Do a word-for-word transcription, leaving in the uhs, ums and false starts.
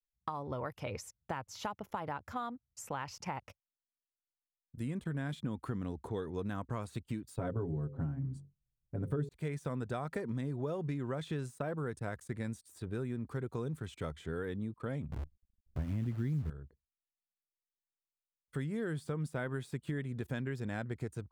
all lowercase. That's shopify.com slash tech. The International Criminal Court will now prosecute cyber war crimes. And the first case on the docket may well be Russia's cyber attacks against civilian critical infrastructure in Ukraine. By Andy Greenberg. For years, some cybersecurity defenders and advocates have